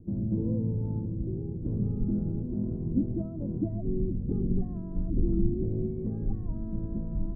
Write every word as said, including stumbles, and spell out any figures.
It's gonna take some time to realize